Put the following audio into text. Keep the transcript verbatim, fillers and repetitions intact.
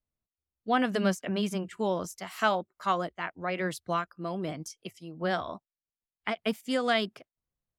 one of the most amazing tools to help, call it that writer's block moment, if you will. I, I feel like